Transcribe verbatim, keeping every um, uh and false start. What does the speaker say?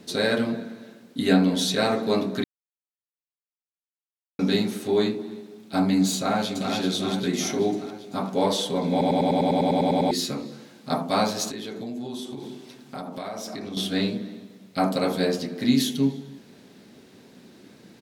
e anunciaram quando Cristo também foi a mensagem que Jesus deixou após sua morte. A paz esteja convosco, a paz que nos vem através de Cristo